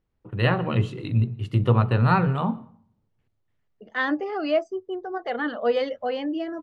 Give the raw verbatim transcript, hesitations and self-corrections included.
Crear, bueno, is- in- instinto maternal, ¿no? Antes había ese instinto maternal, hoy, el- hoy en día no